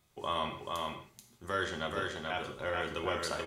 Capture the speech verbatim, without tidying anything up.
um, um, version of version of it, or the website.